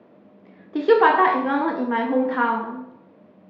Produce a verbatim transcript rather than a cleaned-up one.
Tissue Prata is well known in my hometown